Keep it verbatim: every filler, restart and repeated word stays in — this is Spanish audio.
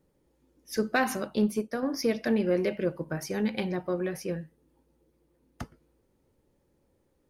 Su paso incitó un cierto nivel de preocupación en la población.